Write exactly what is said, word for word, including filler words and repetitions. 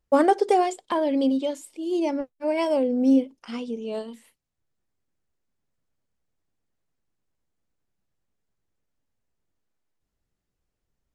¿Cuándo tú te vas a dormir? Y yo, sí, ya me voy a dormir. Ay, Dios.